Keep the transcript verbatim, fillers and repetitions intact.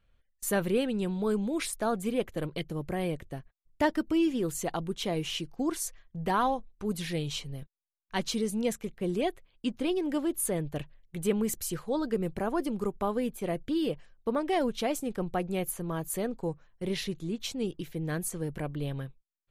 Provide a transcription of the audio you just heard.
Со временем мой муж стал директором этого проекта. Так и появился обучающий курс «Дао. Путь женщины». А через несколько лет и тренинговый центр, где мы с психологами проводим групповые терапии, помогая участникам поднять самооценку, решить личные и финансовые проблемы.